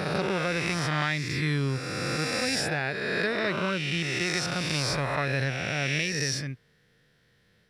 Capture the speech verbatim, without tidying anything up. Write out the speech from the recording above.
a couple of other things in mind to replace that. They're like one of the biggest companies so far that have uh, made this, and